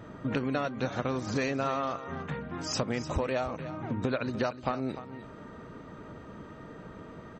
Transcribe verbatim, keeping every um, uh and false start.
دمنا دحر الزينة سمين كوريا بلع الجابان